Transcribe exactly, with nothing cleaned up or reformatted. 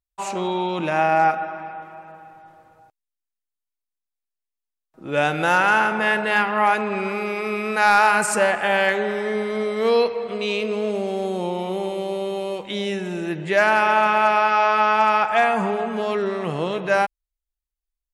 رسولا وما منع الناس أن يؤمنوا إذ جاءهم الهدى